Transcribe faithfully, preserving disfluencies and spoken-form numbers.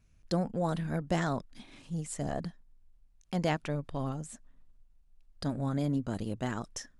"Don't want her about," he said, and after a pause, "Don't want anybody about."